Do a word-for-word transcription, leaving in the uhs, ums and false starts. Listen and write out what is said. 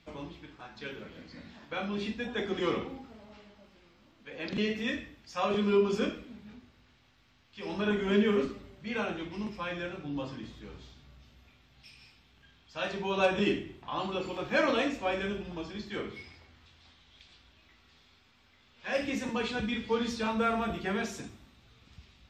yapılmış bir hançerdir arkadaşlar. Ben bunu şiddetle kınıyorum. Ve emniyeti, savcılığımızın ki onlara güveniyoruz, bir an önce bunun faillerini bulmasını istiyoruz. Sadece bu olay değil, Anamur'da olan her olayın faillerini bulunmasını istiyoruz. Herkesin başına bir polis, jandarma dikemezsin.